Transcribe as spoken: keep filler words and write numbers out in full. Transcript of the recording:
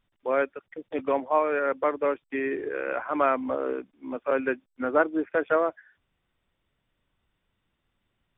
باید قسم گام ها برداشت که همه مسائل نظر گرفته شود.